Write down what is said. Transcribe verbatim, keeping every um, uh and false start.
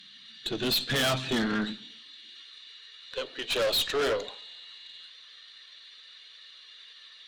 to this path here that we just drew.